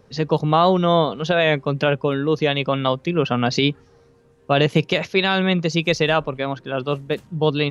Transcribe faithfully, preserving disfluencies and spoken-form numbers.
ese Kog'Maw no, no se va a encontrar con Lucian ni con Nautilus. Aún así, parece que finalmente sí que será, porque vemos que las dos botlane